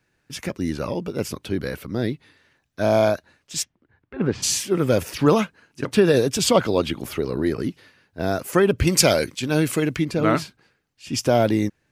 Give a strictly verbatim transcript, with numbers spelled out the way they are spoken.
It's a couple of years old, but that's not too bad for me. Uh, just a bit of a sort of a thriller. Yep. It's a psychological thriller, really. Uh, Freida Pinto. Do you know who Freida Pinto no. is? She starred in